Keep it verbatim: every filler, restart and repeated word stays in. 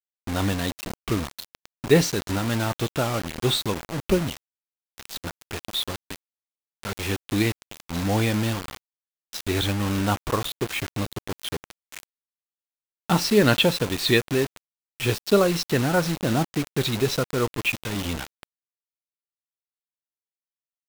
znamenající úplnost. Deset znamená totálně, doslova, úplně. Jsme opět u svatby. Takže tu je moje milé, svěřeno naprosto všechno, co potřebuji. Asi je na čase vysvětlit, že zcela jistě narazíte na ty, kteří desatero počítají jinak.